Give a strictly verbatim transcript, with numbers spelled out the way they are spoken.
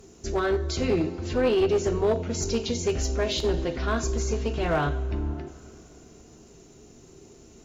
one, two, three. It is a more prestigious expression of the car-specific error.